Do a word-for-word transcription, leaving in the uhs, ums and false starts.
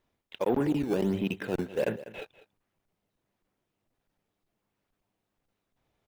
Only when he consents.